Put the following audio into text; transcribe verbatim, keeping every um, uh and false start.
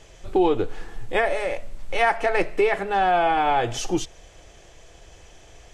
toda. É, é, é aquela eterna discussão